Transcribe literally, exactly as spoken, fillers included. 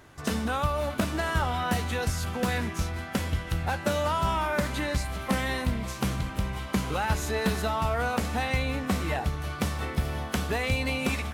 To know, but now I just squint at the largest print. Glasses are a pain, yeah, they need